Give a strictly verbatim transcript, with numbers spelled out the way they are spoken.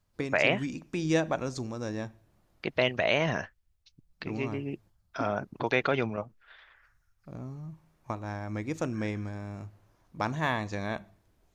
Pen trên Vẽ. vê ích pê á, bạn đã dùng bao giờ chưa? Cái pen vẽ hả? cái Đúng cái rồi. cái, cái... Ờ, ok, có dùng rồi. Đó. Hoặc là mấy cái phần mềm mà bán hàng chẳng hạn.